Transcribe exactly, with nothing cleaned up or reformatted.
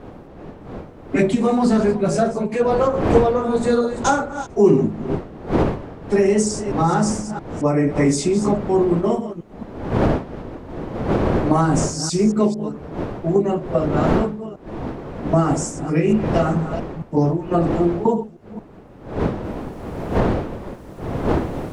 Y aquí vamos a reemplazar con qué valor. ¿Qué valor nos dio? Ah, uno. tres más cuarenta y cinco por uno más cinco por uno al cuadrado más treinta por uno al cubo